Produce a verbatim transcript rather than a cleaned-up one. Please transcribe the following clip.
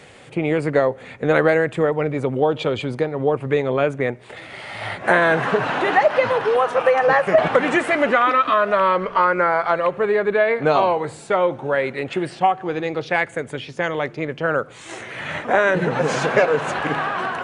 fifteen years ago, and then I ran her into her at one of these award shows. She was getting an award for being a lesbian. And do they give awards for being a lesbian? Oh, did you see Madonna on um, on uh, on Oprah the other day? No. Oh, it was so great, and she was talking with an English accent, so she sounded like Tina Turner. And